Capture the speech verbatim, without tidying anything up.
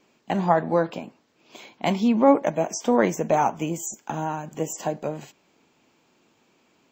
and hardworking. And he wrote about stories about these uh, this type of